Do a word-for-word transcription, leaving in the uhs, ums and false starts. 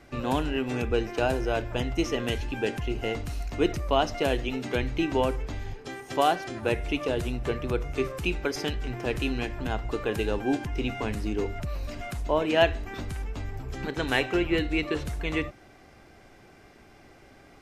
Non removable चार हज़ार पैंतीस एम एच की बैटरी है with fast charging twenty watt fast battery charging twenty what fifty percent in thirty minute में आपको कर देगा वूक थ्री पॉइंट ज़ीरो। और यार मतलब माइक्रो यूएसबी है तो इसके जो